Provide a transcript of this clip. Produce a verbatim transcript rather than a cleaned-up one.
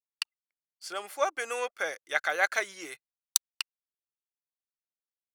Sremfo binom pɛ yakayaka yie.